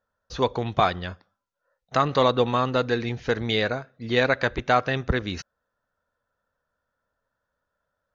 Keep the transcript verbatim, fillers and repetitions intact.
sua compagna, tanto la domanda dell'infermiera gli era capitata imprevista.